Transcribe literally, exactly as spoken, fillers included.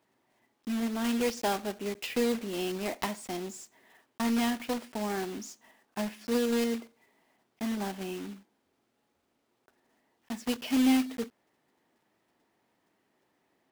You remind yourself of your true being, your essence. Our natural forms are fluid and loving. As we connect with